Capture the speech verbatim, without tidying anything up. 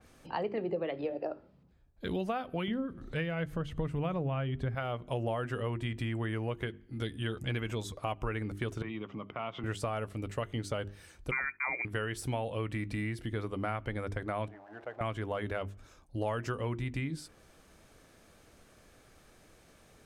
A little bit over a year ago. Will that, will your A I first approach, will that allow you to have a larger O D D where you look at the, your individuals operating in the field today, either from the passenger side or from the trucking side, that are very small O D Ds because of the mapping and the technology? Will your technology allow you to have larger O D Ds?